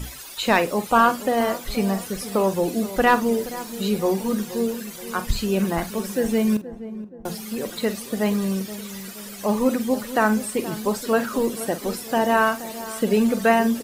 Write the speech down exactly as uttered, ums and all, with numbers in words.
Čaj o páté přinese stolovou úpravu, živou hudbu a příjemné posezení, množství občerstvení. O hudbu k tanci i poslechu se postará Swing Band